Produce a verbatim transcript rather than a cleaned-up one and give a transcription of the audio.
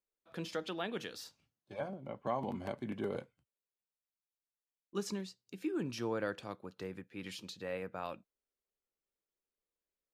constructed languages. Yeah, no problem. Happy to do it. Listeners, if you enjoyed our talk with David Peterson today about